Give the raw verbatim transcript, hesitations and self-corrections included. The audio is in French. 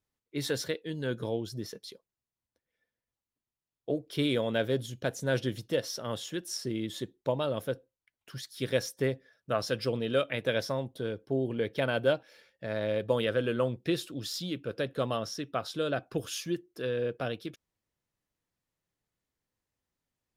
et ce serait une grosse déception. OK, on avait du patinage de vitesse. Ensuite, c'est c'est pas mal, en fait, tout ce qui restait dans cette journée-là intéressante pour le Canada. Euh, bon, il y avait le longue piste aussi, et peut-être commencer par cela, la poursuite euh, par équipe.